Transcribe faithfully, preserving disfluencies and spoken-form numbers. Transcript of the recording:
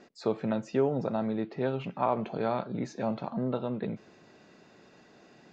Zur Finanzierung seiner militärischen Abenteuer ließ er unter anderem den